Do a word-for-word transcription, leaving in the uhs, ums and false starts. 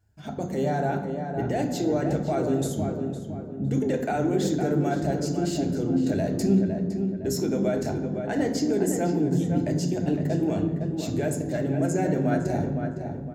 haɓaka yara da dacewa ta ƙwazonsu. Duk da ƙaruwar shigar mata cikin shekaru talatin da suka gabata, ana ci gaba da samun gibi a cikin alƙalman shiga tsakanin maza da mata.